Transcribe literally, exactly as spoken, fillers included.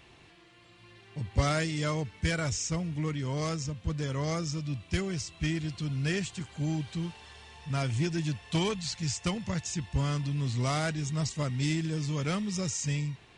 Ó Pai, e a operação gloriosa, poderosa do Teu Espírito neste culto, na vida de todos que estão participando, nos lares, nas famílias, oramos assim,